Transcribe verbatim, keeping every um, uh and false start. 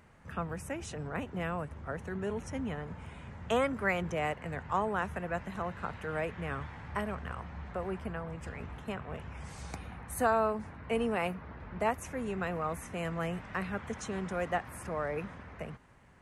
conversation right now with Arthur Middleton Young and Granddad, and they're all laughing about the helicopter right now. I don't know, but we can only dream, can't we? So anyway, that's for you, my Wells family. I hope that you enjoyed that story. Thank you.